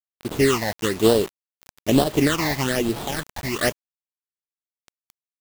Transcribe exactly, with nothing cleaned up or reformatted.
material out there great. And that's another reason why you have to